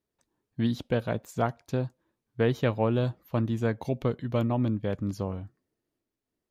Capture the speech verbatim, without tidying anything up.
Wie ich bereits sagte, welche Rolle von dieser Gruppe übernommen werden soll.